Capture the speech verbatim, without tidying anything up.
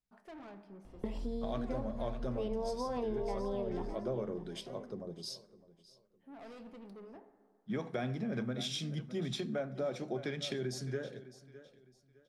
Akdam, Akdam De nuevo en la niebla. Ada var orada işte, Akdam Adası. Ha, oraya gidebildin mi? Yok, ben gidemedim. Ben iş için gittiğim için ben daha çok otelin çevresinde